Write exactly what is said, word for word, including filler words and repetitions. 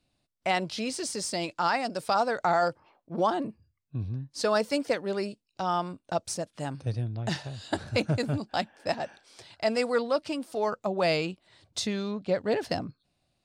And Jesus is saying, I and the Father are one. Mm-hmm. So I think that really um, upset them. They didn't like that. They didn't like that. And they were looking for a way to get rid of him.